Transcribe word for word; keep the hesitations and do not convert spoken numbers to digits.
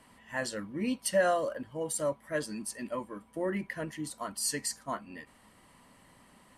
has a retail and wholesale presence in over forty countries on six continents.